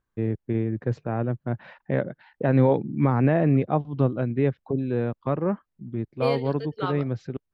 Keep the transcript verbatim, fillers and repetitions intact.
في كأس العالم. ف يعني هو معناه ان افضل أندية في كل قارة هي بيطلعوا اللي برضو كده هتطلع بقى. يمثلوا